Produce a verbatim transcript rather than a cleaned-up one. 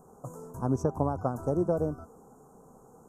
همیشه کمک و همکاری داریم.